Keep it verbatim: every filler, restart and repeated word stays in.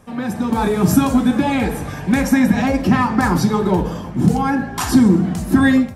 Don't mess nobody else up with the dance. Next thing is the eight count bounce. You're gonna go one, two, three.